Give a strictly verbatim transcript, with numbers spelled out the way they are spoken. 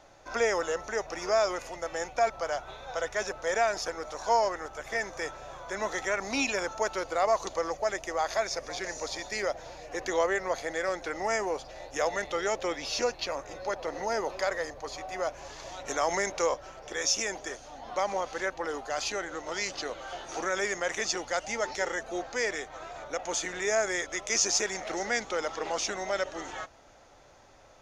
El empleo privado es fundamental para, para que haya esperanza en nuestros jóvenes, nuestra gente. Tenemos que crear miles de puestos de trabajo y por lo cual hay que bajar esa presión impositiva. Este gobierno ha generado entre nuevos y aumento de otros dieciocho impuestos nuevos, cargas impositivas en aumento creciente. Vamos a pelear por la educación, y lo hemos dicho, por una ley de emergencia educativa que recupere la posibilidad de, de que ese sea el instrumento de la promoción humana.